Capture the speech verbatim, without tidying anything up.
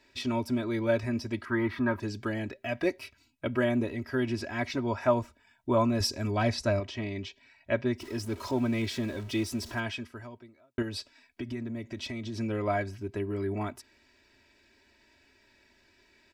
ultimately led him to the creation of his brand Epic, a brand that encourages actionable health, wellness, and lifestyle change. Epic is the culmination of Jason's passion for helping others begin to make the changes in their lives that they really want.